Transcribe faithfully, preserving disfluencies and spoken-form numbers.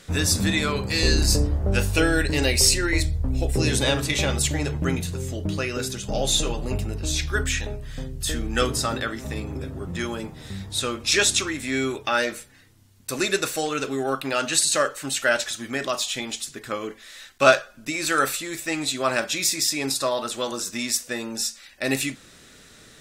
This video is the third in a series. Hopefully there's an annotation on the screen that will bring you to the full playlist. There's also a link in the description to notes on everything that we're doing. So just to review, I've deleted the folder that we were working on just to start from scratch because we've made lots of changes to the code. But these are a few things you want to have G C C installed as well as these things. And if you